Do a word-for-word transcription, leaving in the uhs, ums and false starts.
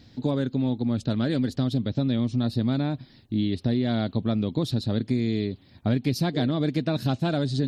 A ver cómo, cómo está el Madrid. Hombre, estamos empezando, llevamos una semana y está ahí acoplando cosas, a ver qué, a ver qué saca, ¿no? A ver qué tal Hazard, a ver si se